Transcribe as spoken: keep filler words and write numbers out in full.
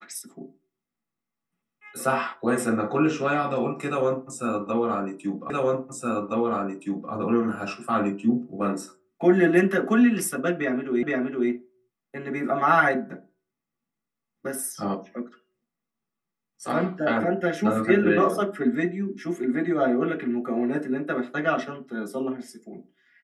مكسفون. صح، كويس. انا كل شويه اقعد اقول كده وانسى ادور على اليوتيوب، كده وانسى ادور على اليوتيوب، اقعد اقول انا هشوف على اليوتيوب وبنسى. كل اللي انت كل اللي السباك بيعملوا ايه بيعملوا ايه ان بيبقى معاه عده بس، اه، مش اكتر. صح فانت فعلا. فانت انا شوف ايه خدت اللي بالي. ناقصك في الفيديو، شوف الفيديو هيقول لك المكونات اللي انت محتاجها عشان تصلح السيفون.